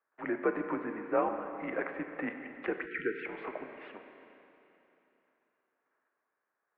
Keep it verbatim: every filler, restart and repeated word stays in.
Vous ne voulez pas déposer les armes et accepter une capitulation sans condition.